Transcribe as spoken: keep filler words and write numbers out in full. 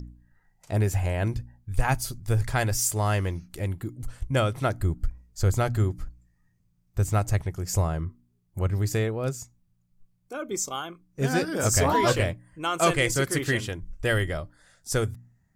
and his hand, that's the kind of slime and, and goop. No, it's not goop. So it's not goop. That's not technically slime. What did we say it was? That would be slime. Is yeah, it? Yeah, okay. Secretion. Okay. Non-sentient okay, so secretion. It's secretion. There we go. So